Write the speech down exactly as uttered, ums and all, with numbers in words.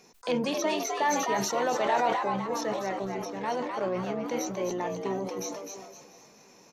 En dicha instancia solo operaba con buses reacondicionados provenientes del antiguo sistema.